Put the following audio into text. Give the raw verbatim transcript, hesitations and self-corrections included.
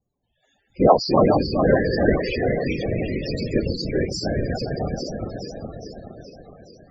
He also uses very very purity to demonstrate science.